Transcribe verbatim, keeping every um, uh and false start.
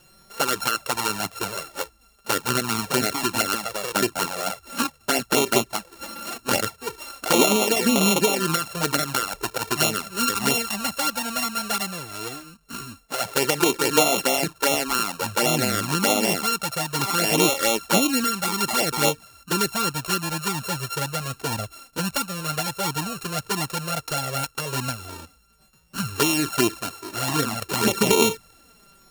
para el ferrocarril nacional. Perdóname, delle foto credo ragione forse ce l'abbiamo ancora e infatti mi manda le foto l'ultima quella che marcava alle mani sì sì sì io marcavo